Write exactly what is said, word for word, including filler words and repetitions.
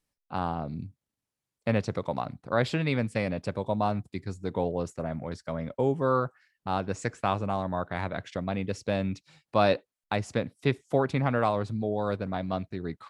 um, in a typical month. Or I shouldn't even say in a typical month, because the goal is that I'm always going over uh, the six thousand dollar mark. I have extra money to spend, but I spent one thousand four hundred dollars more than my monthly rec-